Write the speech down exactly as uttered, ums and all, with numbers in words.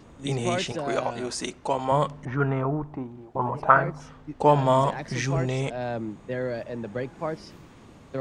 Inherit ku yo, yo c'est comment journée ou t'es one more time. Comment journée. Um, they're uh, in the break parts.